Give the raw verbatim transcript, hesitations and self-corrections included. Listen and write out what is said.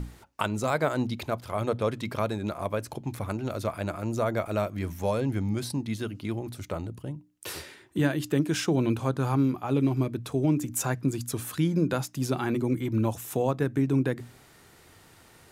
Ansage an die knapp dreihundert Leute, die gerade in den Arbeitsgruppen verhandeln, also eine Ansage aller, wir wollen, wir müssen diese Regierung zustande bringen? Ja, ich denke schon. Und heute haben alle nochmal betont, sie zeigten sich zufrieden, dass diese Einigung eben noch vor der Bildung der